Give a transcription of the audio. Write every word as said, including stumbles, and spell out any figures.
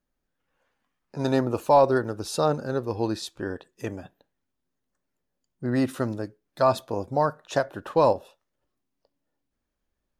In the name of the Father, and of the Son, and of the Holy Spirit. Amen. We read from the Gospel of Mark, chapter twelve.